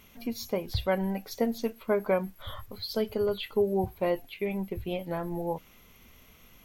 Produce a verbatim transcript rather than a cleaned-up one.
The United States ran an extensive program of psychological warfare during the Vietnam War.